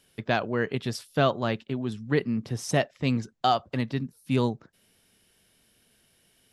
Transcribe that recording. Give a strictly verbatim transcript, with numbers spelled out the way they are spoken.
like that, where it just felt like it was written to set things up and it didn't feel